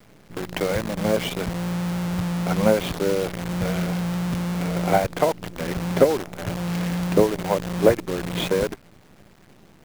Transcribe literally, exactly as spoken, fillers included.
to him unless uh, unless uh, uh, uh, I had talked to Nate and told him that, told him what Ladybird had said.